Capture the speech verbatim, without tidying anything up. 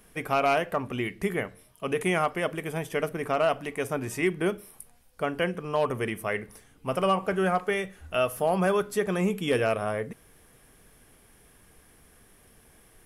दिखा रहा है कंप्लीट, ठीक है। और देखिए यहाँ पे एप्लीकेशन स्टेटस पे दिखा रहा है application received content not verified, मतलब आपका जो यहाँ पे फॉर्म है वो चेक नहीं किया जा रहा है।